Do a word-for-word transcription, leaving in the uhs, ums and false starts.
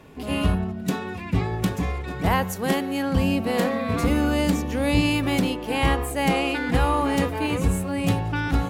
That's when you leave him to his dream, and he can't say no if he's asleep.